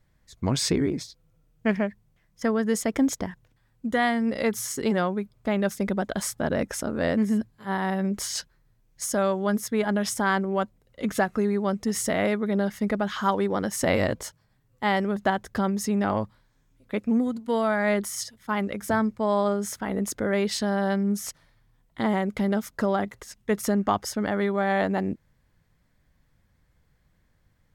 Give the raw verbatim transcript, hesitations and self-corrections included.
It's more serious. Mm-hmm. So what's the second step? Then it's, you know, we kind of think about the aesthetics of it. Mm-hmm. And so once we understand what exactly we want to say, we're going to think about how we want to say it. And with that comes, you know, create mood boards, find examples, find inspirations, and kind of collect bits and bobs from everywhere. And then